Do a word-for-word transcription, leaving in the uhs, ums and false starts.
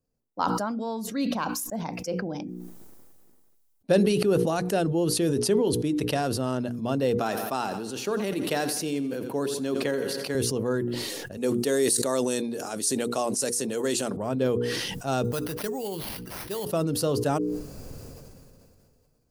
Locked On Wolves recaps the hectic win. Ben Beecken with Locked On Wolves here. The Timberwolves beat the Cavs on Monday by five. It was a shorthanded Cavs team. Of course, no Caris, Caris LeVert, uh, no Darius Garland, obviously no Colin Sexton, no Rajon Rondo. Uh, but the Timberwolves still found themselves down